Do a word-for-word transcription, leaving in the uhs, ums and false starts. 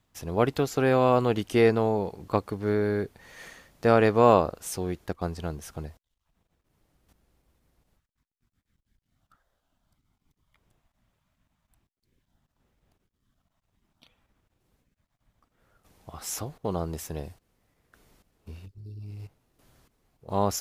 ですね。割とそれはあの理系の学部であれば、そういった感じなんですかね。あ、そうなんですね。えー、あー、